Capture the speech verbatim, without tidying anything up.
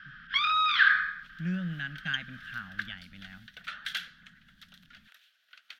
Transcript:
เรื่องนั้นกลายเป็นข่าวใหญ่ไปแล้ว